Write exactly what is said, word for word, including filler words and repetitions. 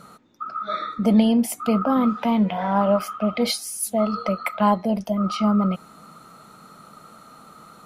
The names Pibba and Penda are of British Celtic rather than Germanic.